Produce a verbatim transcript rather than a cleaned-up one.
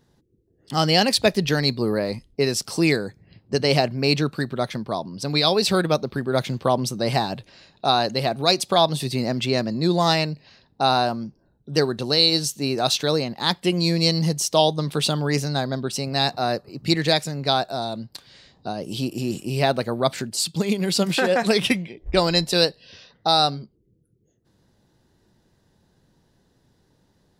On the Unexpected Journey Blu-ray, it is clear that they had major pre-production problems. And we always heard about the pre-production problems that they had. Uh, they had rights problems between M G M and New Line. Um, there were delays. The Australian Acting Union had stalled them for some reason. I remember seeing that. Uh, Peter Jackson got... Um, uh, he, he, he had like a ruptured spleen or some shit like going into it. Um,